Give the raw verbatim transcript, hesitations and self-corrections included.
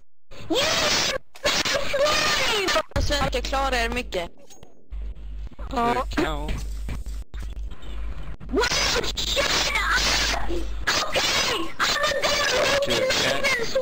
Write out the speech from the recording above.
Svenska klarar er mycket. Ja. Ja. Wow, shut up! Okay! I'm a